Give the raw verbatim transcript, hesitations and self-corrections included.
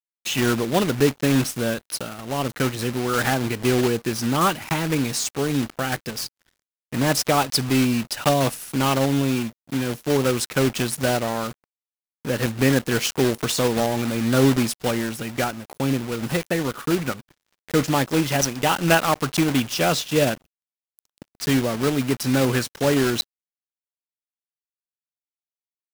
this year, but one of the big things that uh, a lot of coaches everywhere are having to deal with is not having a spring practice. And that's got to be tough, not only, you know, for those coaches that are that have been at their school for so long and they know these players, they've gotten acquainted with them. Heck, they recruited them. Coach Mike Leach hasn't gotten that opportunity just yet to uh, really get to know his players